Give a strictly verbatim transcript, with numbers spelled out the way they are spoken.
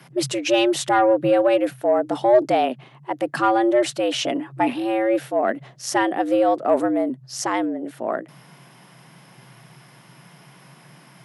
Mister James Starr will be awaited for the whole day at the Colander Station by Harry Ford, son of the old overman Simon Ford.